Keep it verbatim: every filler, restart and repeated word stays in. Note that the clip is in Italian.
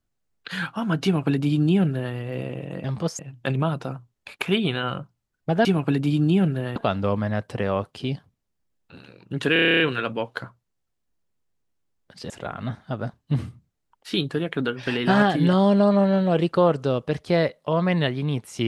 Oh, ma Dio, ma quella di Neon È è, un po' è animata. Che carina. Ma da Dio, ma quella di Neon è... quando me ne ha tre occhi? In teoria uno nella bocca. Cioè, strano, vabbè. Sì, in teoria credo che per i Ah, lati... no, no, no, no, no, ricordo perché Omen agli inizi